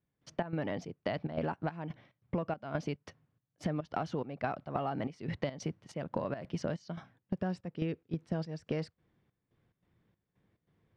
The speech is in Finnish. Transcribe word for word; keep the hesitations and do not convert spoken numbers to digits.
tämmöinen sitten, että meillä vähän blokataan sitten semmoista asua, mikä tavallaan menisi yhteen sitten siellä K V-kisoissa. No tästäkin itse asiassa kes-